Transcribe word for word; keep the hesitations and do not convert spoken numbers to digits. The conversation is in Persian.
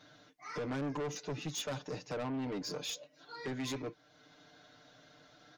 به من گفت تو هیچ وقت احترام نمی‌گذاشت، به ویژه به